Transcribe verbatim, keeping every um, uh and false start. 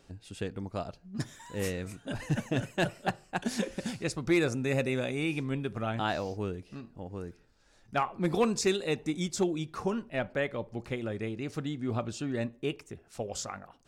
socialdemokrat. Jesper Petersen, det her, det var ikke møntet på dig. Nej, overhovedet ikke. Mm. Overhovedet ikke. Nå, men grunden til, at I to I kun er backup-vokaler i dag, det er fordi, vi jo har besøg af en ægte forsanger.